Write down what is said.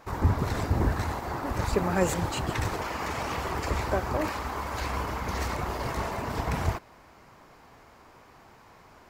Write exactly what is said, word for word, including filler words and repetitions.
Это все магазинчики. Такой.